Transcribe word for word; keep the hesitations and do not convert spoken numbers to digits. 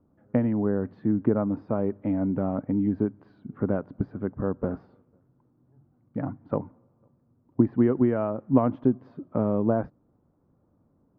anywhere to get on the site and uh, and use it for that specific purpose. Yeah, so we we we uh, launched it uh, last.